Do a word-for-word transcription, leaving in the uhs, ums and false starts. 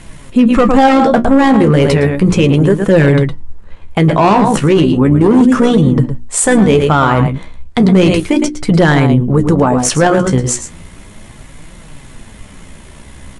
He propelled a perambulator containing the third, and all three were newly cleaned, Sunday-fied, and made fit to dine with the wife's relatives.